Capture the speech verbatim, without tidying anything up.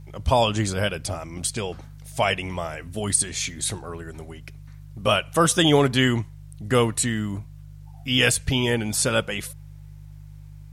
apologies ahead of time. I'm still fighting my voice issues from earlier in the week. But first thing you want to do, go to E S P N and set up a